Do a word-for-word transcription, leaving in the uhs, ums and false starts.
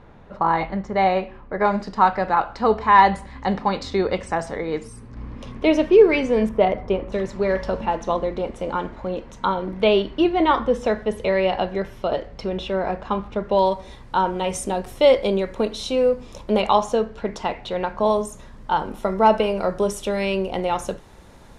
Apply, and today we're going to talk about toe pads and pointe shoe accessories. There's a few reasons that dancers wear toe pads while they're dancing on pointe. Um, they even out the surface area of your foot to ensure a comfortable, um, nice snug fit in your pointe shoe, and they also protect your knuckles um, from rubbing or blistering, and they also